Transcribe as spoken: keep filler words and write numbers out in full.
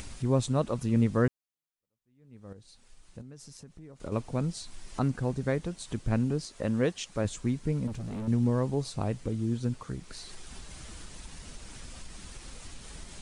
He was not of the university, but of the universe. The Mississippi of eloquence, uncultivated, stupendous, enriched by sweeping into the innumerable side bayous and creeks.